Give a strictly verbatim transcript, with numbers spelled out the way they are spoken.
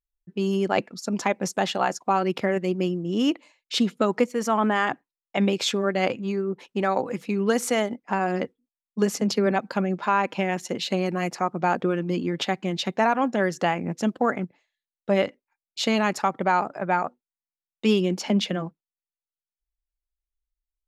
be like some type of specialized quality care that they may need. She focuses on that and makes sure that you, you know, if you listen, uh, listen to an upcoming podcast that Shay and I talk about doing a mid-year check-in, check that out on Thursday. That's important. But Shay and I talked about, about being intentional.